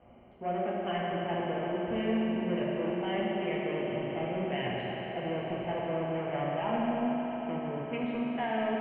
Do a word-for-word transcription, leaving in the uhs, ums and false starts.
One of a kind compatibility quiz is at a forty-five standard in every match. Everyone compatible in their well values, their motivation styles,